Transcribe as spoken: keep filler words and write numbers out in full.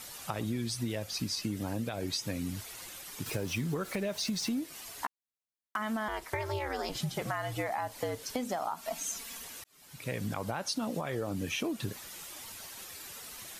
I use the F C C land values thing because you work at F C C? I'm uh, currently a relationship manager at the Tisdale office. Okay, now that's not why you're on the show today.